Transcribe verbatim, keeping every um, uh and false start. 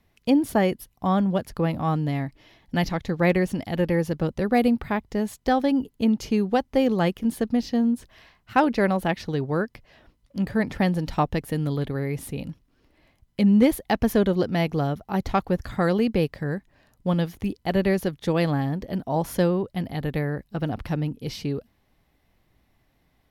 insights on what's going on there. And I talk to writers and editors about their writing practice, delving into what they like in submissions, how journals actually work, and current trends and topics in the literary scene. In this episode of Lit Mag Love, I talk with Carly Baker, one of the editors of Joyland and also an editor of an upcoming issue.